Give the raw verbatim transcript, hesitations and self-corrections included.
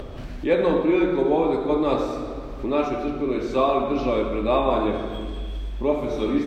Jednom prilikom ovdje kod nas u našoj crkvenoj sali držao je predavanje profesor